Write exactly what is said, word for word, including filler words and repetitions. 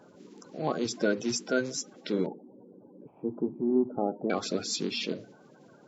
What is the distance to Piccadilly Cardiac Association?